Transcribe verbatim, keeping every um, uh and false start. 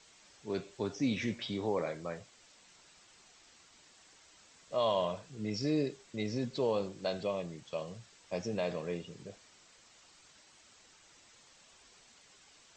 我我自己去批货来卖。哦，你是你是做男装的女装，还是哪种类型的？